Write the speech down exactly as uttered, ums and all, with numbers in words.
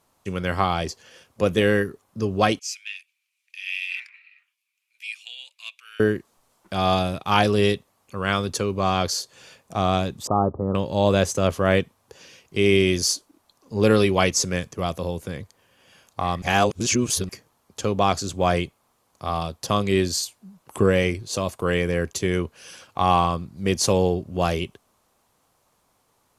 when they're highs, but they're the white cement, and the whole upper uh, eyelet around the toe box, uh, side panel, all that stuff, right, is literally white cement throughout the whole thing. Um, toe box is white, uh, tongue is gray, soft gray there too, um, midsole white.